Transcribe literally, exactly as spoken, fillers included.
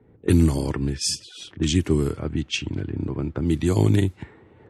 enorme. L'Egitto avvicina le novanta milioni,